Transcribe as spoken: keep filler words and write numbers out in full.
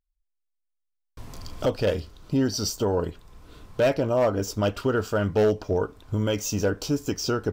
Okay, here's the story. Back in August, my Twitter friend Bullport, who makes these artistic circuit